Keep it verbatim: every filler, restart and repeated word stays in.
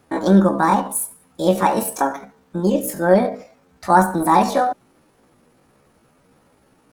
Ingo Beitz, Eva Istok, Nils Röhl, Thorsten Salchow,